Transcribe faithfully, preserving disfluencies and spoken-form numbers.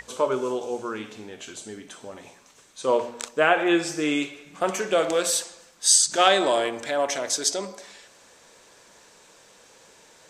It's probably a little over eighteen inches, maybe twenty. So that is the Hunter Douglas Skyline panel track system.